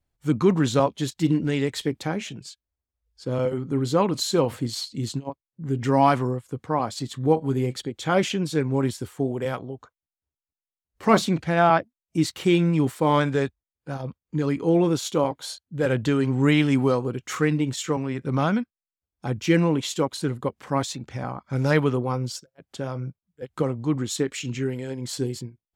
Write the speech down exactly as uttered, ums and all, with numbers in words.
the good result just didn't meet expectations. So the result itself is is not the driver of the price. It's what were the expectations and what is the forward outlook. Pricing power is king. You'll find that um, nearly all of the stocks that are doing really well, that are trending strongly at the moment, are generally stocks that have got pricing power. And they were the ones that, um, that got a good reception during earnings season